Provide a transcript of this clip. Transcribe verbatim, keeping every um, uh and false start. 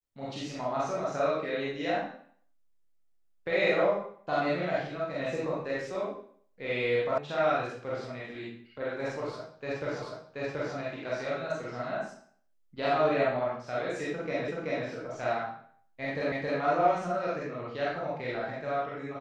muchísimo más avanzado que hoy en día, pero también me imagino que en ese contexto eh, pasa mucha despersonifli- per- desperso- desperso- despersonificación en las personas, ya no habría amor, ¿sabes? Siento que en, siento que en ese, o sea, entre, entre más va avanzando la tecnología, como que la gente va perdiendo